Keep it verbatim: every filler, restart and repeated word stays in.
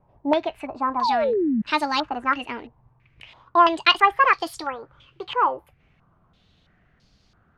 make it so that Jean Valjean has a life that is not his own. And I, so I set up this story because